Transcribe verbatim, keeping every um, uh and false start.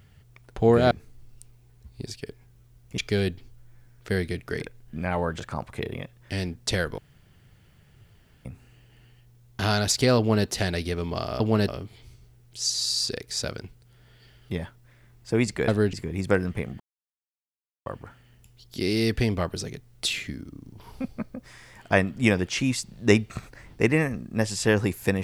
Poor Ab. He's good. He's good. Very good. Great. Now we're just complicating it. And terrible. On a scale of one to ten, I give him a, a one to six, seven. Yeah. So he's good. Average. He's good. He's better than Peyton Barber. Yeah, Peyton Barber's like a two. And, you know, the Chiefs, they they didn't necessarily finish